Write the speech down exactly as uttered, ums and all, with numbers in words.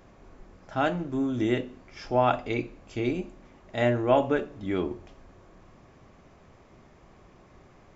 Tan Boo Liat, Chua Ek Kay and Robert Yeo